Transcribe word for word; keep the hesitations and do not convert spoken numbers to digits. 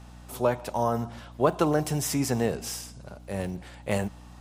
reflect on what the Lenten season is. Uh, and, and